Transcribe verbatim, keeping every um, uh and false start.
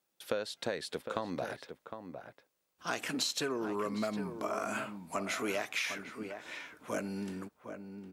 First taste of combat. Of combat. I can still I can remember, still remember one's reaction, reaction when when